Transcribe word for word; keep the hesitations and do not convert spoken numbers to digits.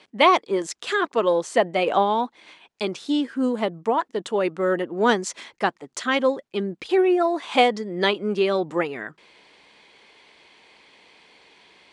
"That is capital," said they all, and he who had brought the toy bird at once got the title Imperial Head Nightingale Bringer.